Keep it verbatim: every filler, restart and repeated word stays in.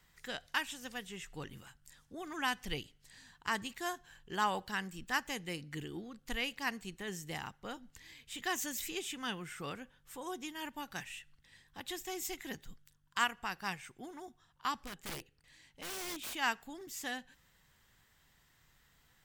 că așa se face și cu oliva. unu la trei, adică la o cantitate de grâu, trei cantități de apă și ca să-ți fie și mai ușor, fă-o din arpacaș. Acesta e secretul. Arpacaș unu, apă trei. E, și acum să